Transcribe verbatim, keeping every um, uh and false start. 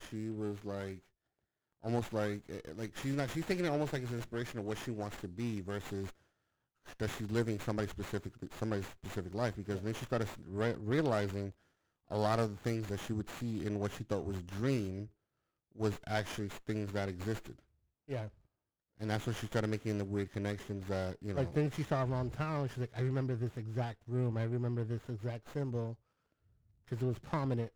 she was like, almost like, like she's not, she's taking it almost like it's an inspiration of what she wants to be versus that she's living somebody's specific, somebody's specific life. Because then she started re- realizing a lot of the things that she would see in what she thought was dream was actually things that existed. Yeah. And that's when she started making the weird connections that, you know. Like things she saw around town. She's like, I remember this exact room. I remember this exact symbol because it was prominent